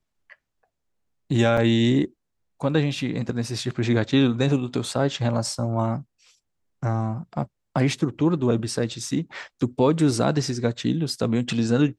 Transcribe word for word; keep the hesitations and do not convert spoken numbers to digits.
E aí, quando a gente entra nesses tipos de gatilho, dentro do teu site, em relação a, a, a, a estrutura do website em si, tu pode usar desses gatilhos, também utilizando